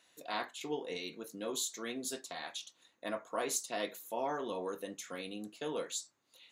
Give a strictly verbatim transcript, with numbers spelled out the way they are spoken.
actual aid with no strings attached and a price tag far lower than training killers.